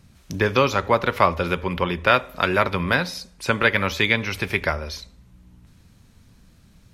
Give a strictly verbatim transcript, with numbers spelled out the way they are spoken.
De dos a quatre faltes de puntualitat al llarg d'un mes, sempre que no siguen justificades.